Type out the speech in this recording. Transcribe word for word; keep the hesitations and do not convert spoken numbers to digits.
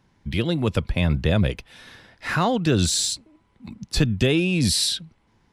dealing with a pandemic. How does today's